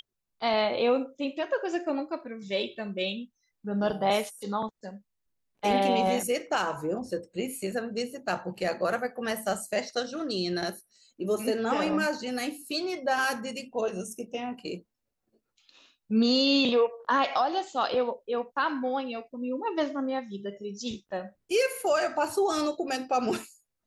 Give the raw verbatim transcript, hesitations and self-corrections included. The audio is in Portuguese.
É, eu tem tanta coisa que eu nunca provei também do Nordeste, Nossa. nossa. Tem que me É, visitar, viu? Você precisa me visitar, porque agora vai começar as festas juninas e você não então, imagina a infinidade de coisas que tem aqui. milho. Ai, olha só, eu, eu pamonha, eu comi uma vez na minha vida, acredita? E foi, eu passo o ano comendo pamonha.